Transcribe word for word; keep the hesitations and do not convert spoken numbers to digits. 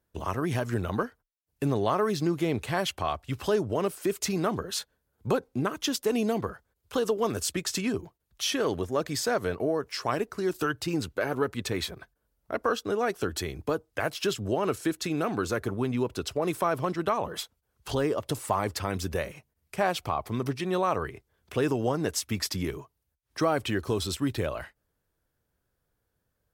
Lottery have your number? In the lottery's new game Cash Pop, you play one of fifteen numbers. But not just any number. Play the one that speaks to you. Chill with Lucky seven or try to clear thirteen's bad reputation. I personally like thirteen, but that's just one of fifteen numbers that could win you up to twenty-five hundred dollars. Play up to five times a day. Cash Pop from the Virginia Lottery. Play the one that speaks to you. Drive to your closest retailer.